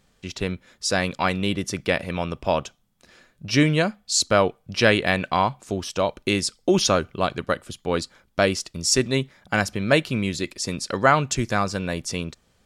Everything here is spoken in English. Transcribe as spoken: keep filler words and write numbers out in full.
him saying I needed to get him on the pod. Junior, spelt J N R, full stop, is also like the Breakfast Boys, based in Sydney, and has been making music since around two thousand eighteen.